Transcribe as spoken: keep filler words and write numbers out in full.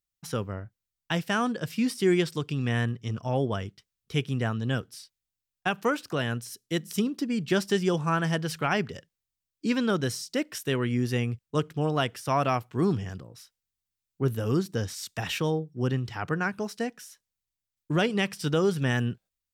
Passover, I found a few serious-looking men in all white taking down the notes. At first glance, it seemed to be just as Johanna had described it, even though the sticks they were using looked more like sawed-off broom handles. Were those the special wooden tabernacle sticks? Right next to those men,